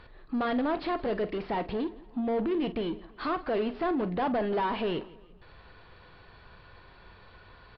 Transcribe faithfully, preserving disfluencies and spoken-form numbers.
मानवाच्या प्रगतीसाठी मोबिलिटी हा कळीचा मुद्दा बनला आहे।